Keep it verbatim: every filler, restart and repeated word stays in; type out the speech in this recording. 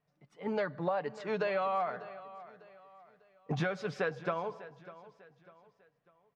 It's in their blood. It's who they are. And Joseph says, don't.